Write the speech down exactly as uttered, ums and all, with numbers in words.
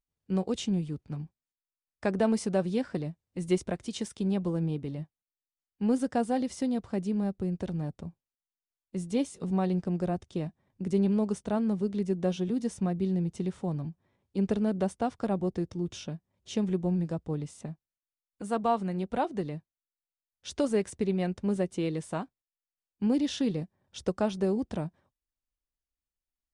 но очень уютным. Когда мы сюда въехали, здесь практически не было мебели. Мы заказали все необходимое по интернету. Здесь, в маленьком городке, где немного странно выглядят даже люди с мобильным телефоном, интернет-доставка работает лучше, чем в любом мегаполисе. Забавно, не правда ли? Что за эксперимент мы затеяли, са? Мы решили, что каждое утро